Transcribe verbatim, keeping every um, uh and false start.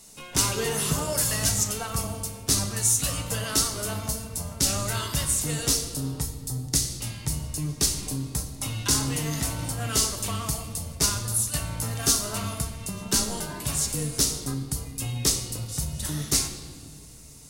I've been holding it so long, I've been sleeping all alone, Lord, I miss you. I've been hanging on the phone, I've been sleeping all alone, I won't kiss you.